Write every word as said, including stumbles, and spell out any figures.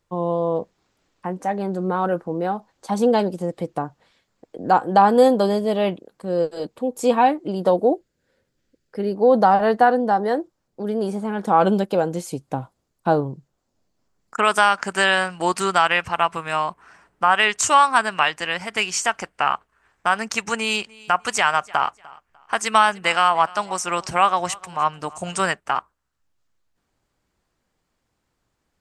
어, 반짝이는 눈망울을 보며 자신감 있게 대답했다. 나, 나는 너네들을 그 통치할 리더고, 그리고 나를 따른다면 우리는 이 세상을 더 아름답게 만들 수 있다. 다음. 그러자 그들은 모두 나를 바라보며 나를 추앙하는 말들을 해대기 시작했다. 나는 기분이 나쁘지 않았다. 하지만 내가 왔던 곳으로 돌아가고 싶은 마음도 공존했다.